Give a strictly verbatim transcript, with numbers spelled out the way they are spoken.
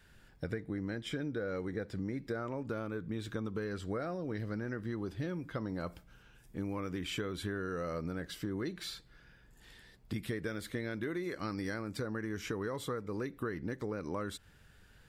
I think we mentioned uh, we got to meet Donald down at Music on the Bay as well, and we have an interview with him coming up in one of these shows here uh, in the next few weeks. D K Dennis King on duty on the Island Time Radio Show. We also had the late, great Nicolette Larson.